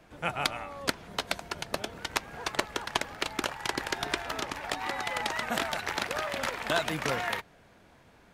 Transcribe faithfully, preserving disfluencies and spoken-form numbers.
That'd be perfect.